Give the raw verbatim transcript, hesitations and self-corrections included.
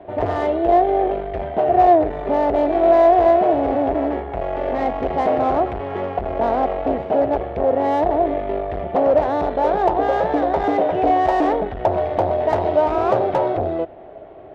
Sayang rasa rela ngajikan no tapi sunat pura pura bahagia.